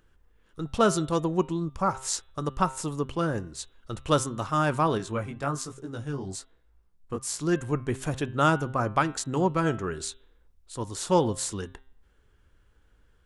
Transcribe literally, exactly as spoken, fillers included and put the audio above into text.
And pleasant are the woodland paths, and the paths of the plains, and pleasant the high valleys where he danceth in the hills. But Slid would be fettered neither by banks nor boundaries, so the soul of Slid